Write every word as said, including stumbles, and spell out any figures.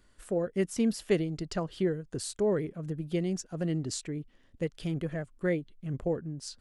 for it seems fitting to tell here the story of the beginnings of an industry that came to have great importance.